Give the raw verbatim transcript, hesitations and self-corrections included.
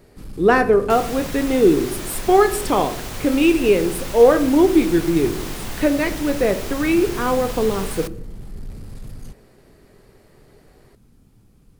Lather up with the news, sports talk, comedians, or movie reviews. Connect with that three-hour philosophy.